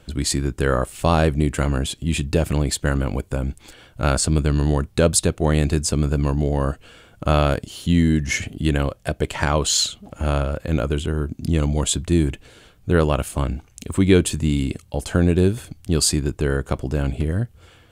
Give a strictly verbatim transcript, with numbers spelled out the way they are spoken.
We see that there are five new drummers. You should definitely experiment with them. Uh, some of them are more dubstep oriented. Some of them are more uh, huge, you know, epic house, uh, and others are, you know, more subdued. They're a lot of fun. If we go to the alternative, you'll see that there are a couple down here.